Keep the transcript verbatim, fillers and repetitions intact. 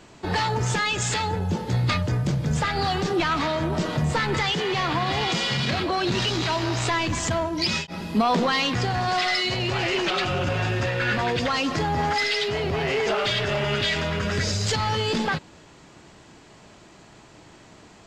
夠晒數，生女也好，生仔也好，兩個已經夠晒數，無謂追，無謂追，追得。